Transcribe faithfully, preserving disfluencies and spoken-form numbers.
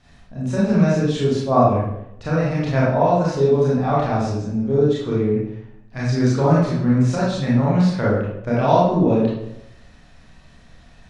and sent a message to his father, telling him to have all the stables and outhouses in the village cleared, as he was going to bring such an enormous herd that all who would